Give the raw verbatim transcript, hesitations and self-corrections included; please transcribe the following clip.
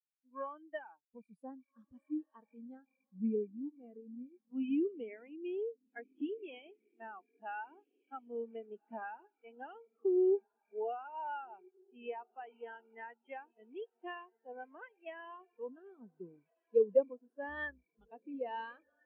Rhonda. Oh, Susan, apa sih artinya will you marry me? Will you marry me? Artinya, maukah kamu menikah denganku? Wah, siapa yang ngajak menikah? Selamat ya. Ronaldo. Ya udah, Bu Susan. Makasih ya.